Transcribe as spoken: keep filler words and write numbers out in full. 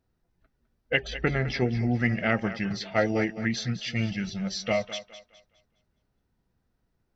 Exponential moving averages highlight recent changes in a stock's